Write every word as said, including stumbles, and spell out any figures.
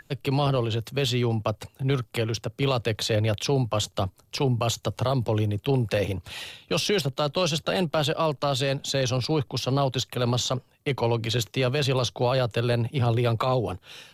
Kaikki mahdolliset vesijumpat nyrkkeilystä pilatekseen ja zumpasta, zumbasta trampoliinitunteihin. Jos syystä tai toisesta en pääse altaaseen, seison suihkussa nautiskelemassa ekologisesti ja vesilaskua ajatellen ihan liian kauan.